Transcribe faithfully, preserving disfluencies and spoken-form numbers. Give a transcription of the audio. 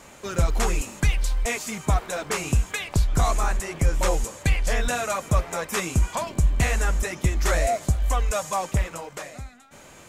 for the queen, bitch, and she popped the bean. Bitch, call my niggas over, bitch, and let her fuck the team. Ho. And I'm taking drags from the volcano bag.